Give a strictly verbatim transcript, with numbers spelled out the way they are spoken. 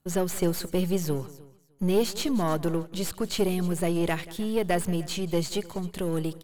ao seu supervisor. Neste módulo, discutiremos a hierarquia das medidas de controle